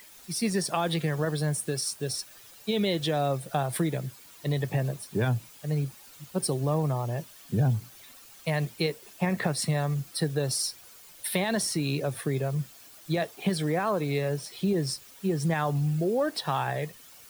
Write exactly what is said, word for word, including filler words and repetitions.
he sees this object and it represents this this image of uh, freedom and independence. Yeah. And then he, he puts a loan on it. Yeah. And it handcuffs him to this fantasy of freedom. Yet his reality is he is he is now more tied